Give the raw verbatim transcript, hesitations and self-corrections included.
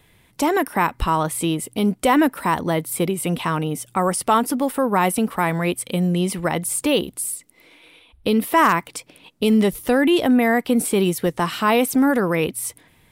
Democrat policies in Democrat-led cities and counties are responsible for rising crime rates in these red states. In fact, in the thirty American cities with the highest murder rates,